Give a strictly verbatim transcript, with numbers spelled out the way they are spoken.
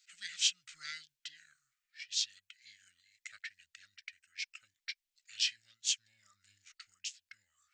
"Could we have some bread, dear?" she said eagerly, catching at the undertaker's coat, as he once more moved towards the door.